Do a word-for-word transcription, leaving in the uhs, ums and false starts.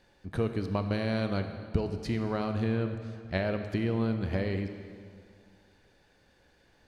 Cook is my man. I built a team around him. Adam Thielen, hey,